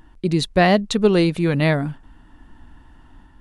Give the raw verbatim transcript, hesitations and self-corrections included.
It is bad to believe you in error.